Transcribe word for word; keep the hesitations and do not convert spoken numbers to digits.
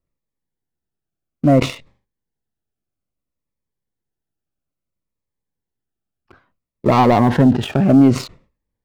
ماشي. لا لا، ما فهمتش، فهمني.